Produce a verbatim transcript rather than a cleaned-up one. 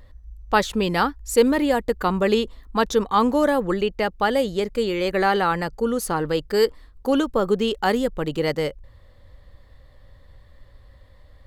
பஷ்மினா, செம்மறியாட்டுக் கம்பளி மற்றும் அங்கோரா உள்ளிட்ட பல இயற்கை இழைகளால் ஆன குலு சால்வைக்கு குலு பகுதி அறியப்படுகிறது.